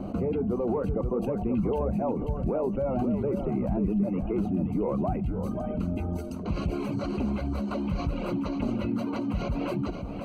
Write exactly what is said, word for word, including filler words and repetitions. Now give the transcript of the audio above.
catered to the work of protecting your health, welfare, and safety, and in many cases, your life. Your life.